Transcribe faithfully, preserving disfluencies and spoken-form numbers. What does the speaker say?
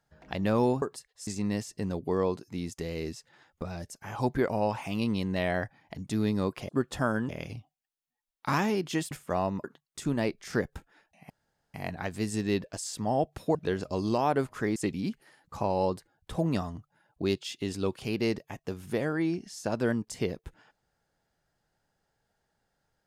I know it's busyness in the world these days, but I hope you're all hanging in there and doing okay. Return. I just from a two-night trip, and I visited a small port. There's a lot of crazy city called Tongyeong, which is located at the very southern tip